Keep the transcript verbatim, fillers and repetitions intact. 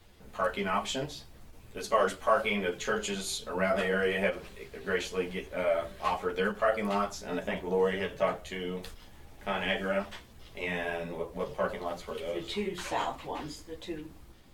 parking options. As far as parking, the churches around the area have graciously get, uh, offered their parking lots, and I think Lori had talked to ConAgra, and what, what parking lots were those? The two south ones, the two